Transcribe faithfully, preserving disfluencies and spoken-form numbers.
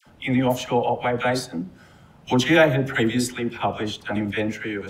in the offshore Otway Basin. Well, G A had previously published an inventory of